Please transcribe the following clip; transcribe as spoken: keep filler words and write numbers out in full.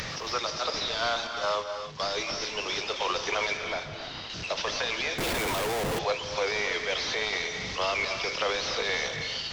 dos de la tarde ya, ya va a ir disminuyendo paulatinamente la, la fuerza del viento. Sin embargo, pues bueno, puede verse nuevamente otra vez eh,